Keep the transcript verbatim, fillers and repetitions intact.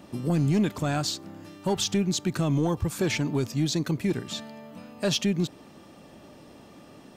The one-unit class helps students become more proficient with using computers. As students